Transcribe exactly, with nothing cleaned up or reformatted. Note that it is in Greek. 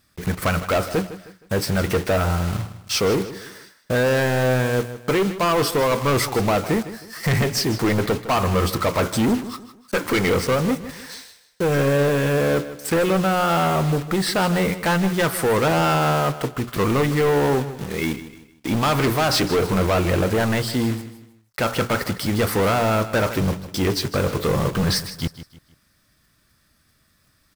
την επιφάνεια που κάθεται, έτσι είναι αρκετά σόι. Ε, πριν πάω στο αγαπημένο σου κομμάτι, έτσι, που είναι το πάνω μέρος του καπακίου, που είναι η οθόνη, ε, θέλω να μου πεις αν κάνει διαφορά το πληκτρολόγιο, η, η μαύρη βάση που έχουν βάλει, δηλαδή αν έχει κάποια πρακτική διαφορά πέρα από την οπτική, έτσι, πέρα από, το, από την αισθητική.